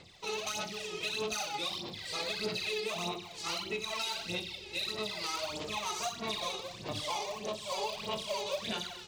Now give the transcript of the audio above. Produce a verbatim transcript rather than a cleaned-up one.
शांति